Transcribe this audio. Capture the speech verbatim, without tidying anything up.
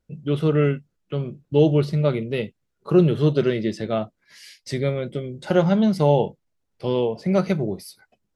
요소를 좀 넣어볼 생각인데 그런 요소들은 이제 제가 지금은 좀 촬영하면서 더 생각해보고 있어요.